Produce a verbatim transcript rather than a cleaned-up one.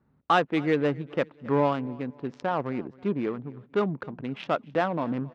I figure that he kept drawing against his salary at the studio until the film company shut down on him.